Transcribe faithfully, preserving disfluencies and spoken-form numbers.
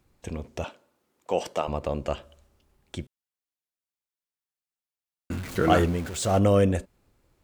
kohtaamatonta kipeää. Aiemmin kun sanoin, että